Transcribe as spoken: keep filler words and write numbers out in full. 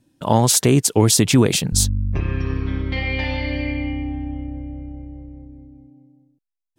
all states or situations.